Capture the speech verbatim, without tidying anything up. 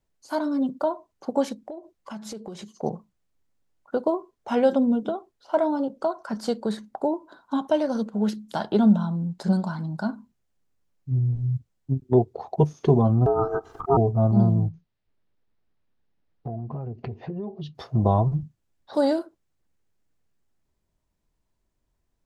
사랑하니까 보고 싶고 같이 있고 싶고. 그리고 반려동물도 사랑하니까 같이 있고 싶고, 아, 빨리 가서 보고 싶다. 이런 마음 드는 거 아닌가? 음, 뭐, 그것도 맞는 거고, 나는 음. 뭔가 이렇게 해주고 싶은 마음? 소유?